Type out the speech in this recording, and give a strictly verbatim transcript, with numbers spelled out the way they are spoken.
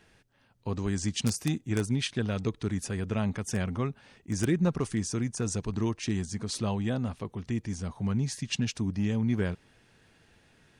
O dvojezičnosti je razmišljala doktorica Jadranka Cergol, izredna profesorica za področje jezikoslovja na Fakulteti za humanistične študije Univerze.